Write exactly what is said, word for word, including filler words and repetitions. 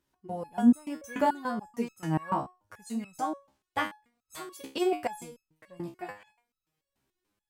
뭐 연장이 불가능한 것도 있잖아요. 그 중에서 딱 삼십일 일까지, 그러니까